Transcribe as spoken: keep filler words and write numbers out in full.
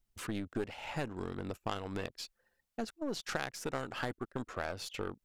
for you good headroom in the final mix, as well as tracks that aren't hyper-compressed or